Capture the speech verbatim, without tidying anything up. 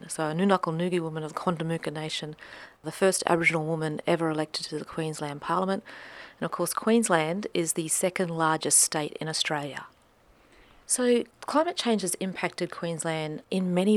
So Nunal Nugi woman of the Kondamuka Nation, the first Aboriginal woman ever elected to the Queensland Parliament. And of course Queensland is the second largest state in Australia. So climate change has impacted Queensland in many